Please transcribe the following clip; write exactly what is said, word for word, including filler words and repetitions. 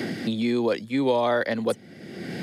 you what you are and what